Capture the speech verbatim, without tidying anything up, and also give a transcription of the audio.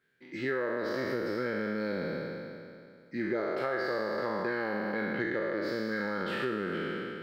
here on the sequence, then you've got Tyson come down and pick up this inland line scrimmage.